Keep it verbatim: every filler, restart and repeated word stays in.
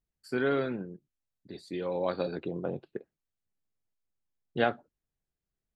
するんですよ。わざわざ現場に来て。いや、